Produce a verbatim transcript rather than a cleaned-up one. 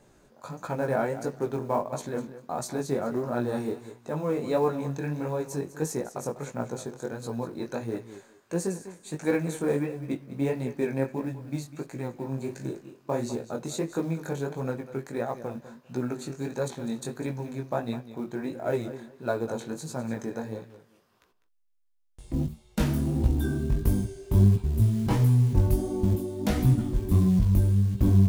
खा खाणाऱ्या अळींचा प्रादुर्भाव असल्या असल्याचे आढळून आले आहे. त्यामुळे यावर नियंत्रण मिळवायचे कसे असा प्रश्न आता शेतकऱ्यांसमोर येत आहे. तसेच शेतकऱ्यांनी सोयाबीन बि बियाणे पेरण्यापूर्वी बीज प्रक्रिया करून घेतली पाहिजे. अतिशय कमी खर्चात होणारी प्रक्रिया आपण दुर्लक्षित करीत असल्याने चक्री भुंगी पाने कुळथडी अळी लागत असल्याचे सांगण्यात येत आहे.